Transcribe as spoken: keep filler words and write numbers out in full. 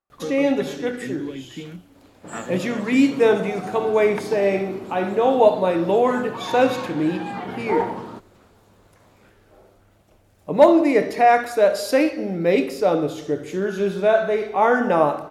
Stay in the Scriptures. As you read them, do you come away saying, I know what my Lord says to me here? Among the attacks that Satan makes on the Scriptures is that they are not